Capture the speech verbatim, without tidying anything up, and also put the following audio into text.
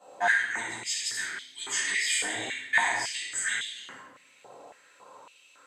operating system, which is framed as infringement.